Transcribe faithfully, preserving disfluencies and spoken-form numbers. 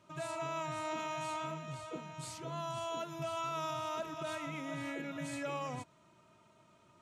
درم شالlar beyliyor